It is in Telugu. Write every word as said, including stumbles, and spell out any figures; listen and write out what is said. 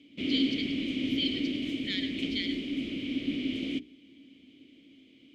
ప్రారంభించారు.